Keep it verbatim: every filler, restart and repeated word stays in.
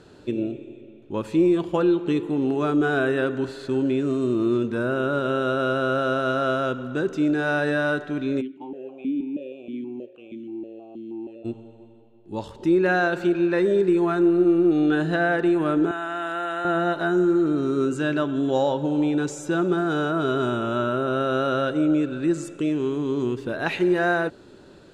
وفي خلقكم وما يبث من دابة آيات لقوم يوقنون واختلاف الليل والنهار وما أنزل الله من السماء من رزق فأحيا